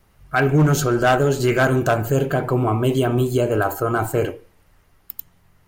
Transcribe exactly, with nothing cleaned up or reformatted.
Algunos soldados llegaron tan cerca como a media milla de la zona cero.